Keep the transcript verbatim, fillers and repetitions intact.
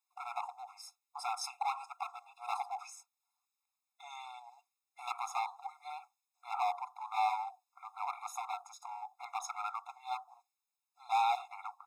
yo era home office. O sea, cinco años de pandemia yo era home office. Y, y la pasaba muy bien, viajaba por todo lado, los mejores restaurantes, todo. En Barcelona no tenía la aire, era un